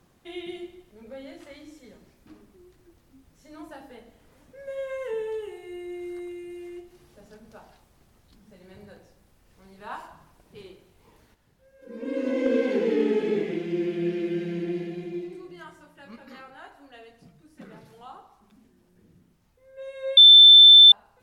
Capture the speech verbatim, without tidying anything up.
Donc vous voyez, c'est ici. Là. Sinon ça fait mais ça sonne pas. C'est les mêmes notes. On y va et tout bien sauf la première note. Vous me l'avez tous poussé vers moi.